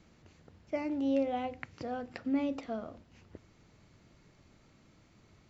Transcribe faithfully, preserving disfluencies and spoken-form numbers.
Sandy likes the tomato.